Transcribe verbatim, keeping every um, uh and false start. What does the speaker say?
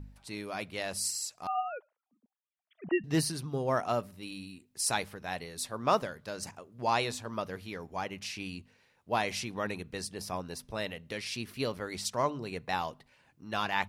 to, I guess, uh, this is more of the cipher that is her mother. Does why is her mother here? Why did she? Why is she running a business on this planet? Does she feel very strongly about not acting